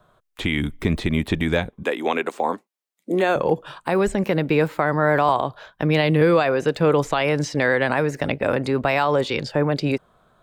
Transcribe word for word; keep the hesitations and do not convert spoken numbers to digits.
to continue to do that, that you wanted to farm? No, I wasn't going to be a farmer at all. I mean, I knew I was a total science nerd and I was going to go and do biology. And so I went to U